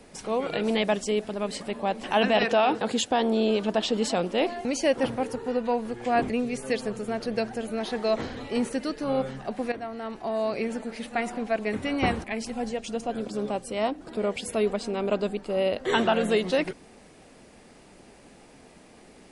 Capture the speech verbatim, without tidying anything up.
Mi najbardziej podobał się wykład Alberto o Hiszpanii w latach sześćdziesiątych. Mi się też bardzo podobał wykład lingwistyczny, to znaczy doktor z naszego instytutu opowiadał nam o języku hiszpańskim w Argentynie. A jeśli chodzi o przedostatnią prezentację, którą przedstawił właśnie nam rodowity Andaluzyjczyk,